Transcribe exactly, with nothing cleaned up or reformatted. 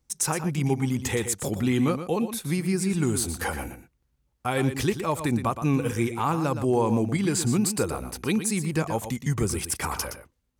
zeigen die Mobilitätsprobleme und wie wir sie lösen können. Ein Klick auf den Button Reallabor Mobiles Münsterland bringt Sie wieder auf die Übersichtskarte.